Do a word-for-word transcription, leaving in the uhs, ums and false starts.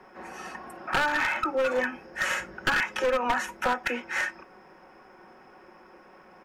Ay, William. Ay, quiero más, papi.